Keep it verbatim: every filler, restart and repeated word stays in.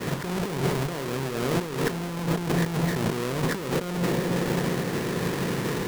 中共情报人员为中央军事取得这般